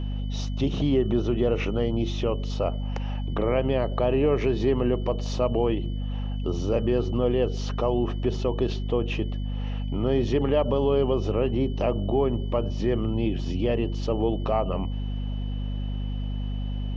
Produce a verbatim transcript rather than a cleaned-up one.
Стихия безудержная несется, громя, корежа землю под собой. За бездну лет скалу в песок источит, но и земля былое возродит, огонь подземный взъярится вулканом.